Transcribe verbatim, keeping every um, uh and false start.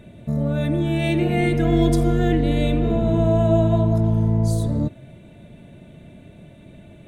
Premier-né d'entre les morts.